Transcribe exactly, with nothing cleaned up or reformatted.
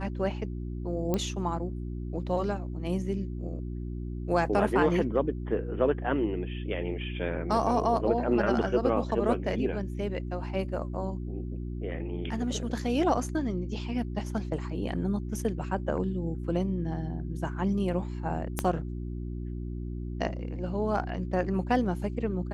واحد ووشه معروف وطالع ونازل و... واعترف وبعدين عليه. واحد ضابط ضابط امن، مش يعني مش اه اه اه ضابط اه امن ما عنده ده ضابط خبره خبره مخابرات كبيره تقريبا سابق او حاجه. اه يعني. انا مش متخيله اصلا ان دي حاجه بتحصل في الحقيقه، ان انا اتصل بحد اقول له فلان آه، مزعلني، روح آه، اتصرف. آه، اللي هو انت المكالمه، فاكر المكالمه